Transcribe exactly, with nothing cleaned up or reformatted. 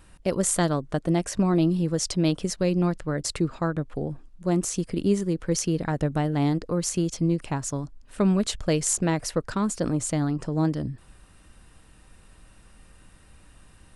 It was settled that the next morning he was to make his way northwards to Hartlepool, whence he could easily proceed either by land or sea to Newcastle, from which place smacks were constantly sailing to London.